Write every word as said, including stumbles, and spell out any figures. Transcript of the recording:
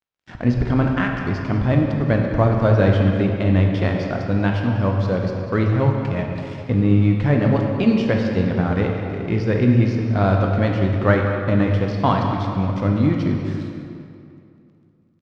And it's become an activist campaigning to prevent the privatisation of the N H S, that's the National Health Service, free healthcare in the U K. Now what's interesting about it is that in his uh, documentary, The Great N H S Heist, which you can watch on YouTube,